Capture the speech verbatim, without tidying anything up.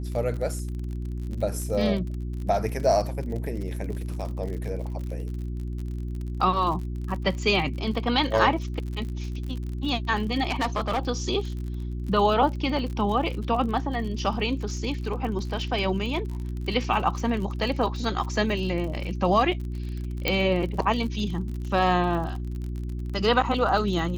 تتفرج بس بس آه، امم بعد كده اعتقد ممكن يخلوكي تتعقمي وكده لو حابه يعني. اه حتى تساعد انت كمان اه عارف. كان في عندنا احنا في فترات الصيف دورات كده للطوارئ، بتقعد مثلا شهرين في الصيف، تروح المستشفى يوميا، تلف على الاقسام المختلفه وخصوصا اقسام ال- الطوارئ، آه، تتعلم فيها. فتجربه حلوه قوي يعني.